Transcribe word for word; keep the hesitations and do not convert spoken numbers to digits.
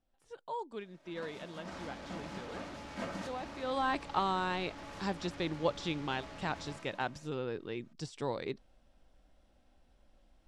It's all good in theory unless you actually do it. So I feel like I have just been watching my couches get absolutely destroyed.